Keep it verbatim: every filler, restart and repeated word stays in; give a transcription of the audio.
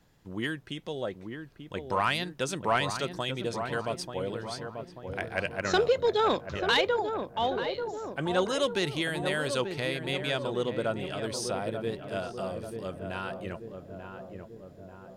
weird people like weird people like Brian. Like doesn't like Brian still claim he doesn't Brian care about spoilers? I, I, I don't Some know. people don't. I, I, don't. I don't know. Always. I don't know. I mean, a little bit here and there is okay. Maybe I'm a little bit on the other side of it uh, of of not, you know, of not, you know, of not.